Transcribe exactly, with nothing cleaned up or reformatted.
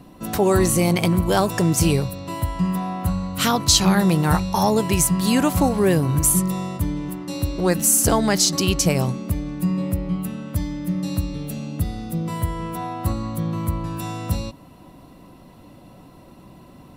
pours in and welcomes you. How charming are all of these beautiful rooms with so much detail.